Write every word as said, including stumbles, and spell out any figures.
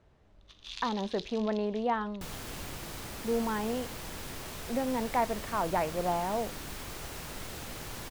อ่านหนังสือพิมพ์วันนี้หรือยังดูไหมเรื่องนั้นกลายเป็นข่าวใหญ่ไปแล้ว